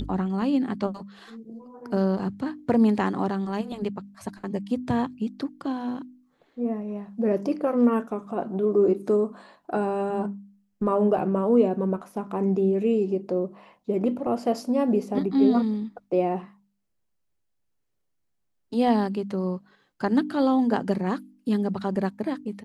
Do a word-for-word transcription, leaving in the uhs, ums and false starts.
orang lain atau eh, apa permintaan orang lain yang dipaksakan ke kita gitu Kak. Iya, ya. Berarti karena kakak dulu itu uh, mau nggak mau ya memaksakan diri gitu. Jadi prosesnya bisa dibilang Mm-mm. cepet ya. Iya gitu. Karena kalau nggak gerak, ya nggak bakal gerak-gerak gitu.